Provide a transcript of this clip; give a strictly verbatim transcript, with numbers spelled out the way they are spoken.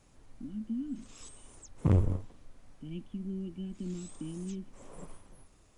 My God. Thank you, Lord God, that my family is